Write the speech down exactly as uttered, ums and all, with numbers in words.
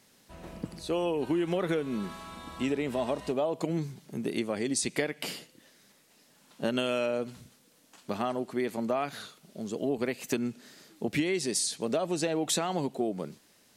Zo, goedemorgen. Iedereen van harte welkom in de Evangelische Kerk. En uh, we gaan ook weer vandaag onze ogen richten op Jezus. Want daarvoor zijn we ook samengekomen.